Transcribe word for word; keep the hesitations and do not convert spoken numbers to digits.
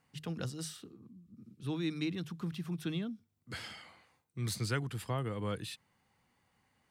Richtung, das ist so, wie Medien zukünftig funktionieren? Das ist eine sehr gute Frage, aber ich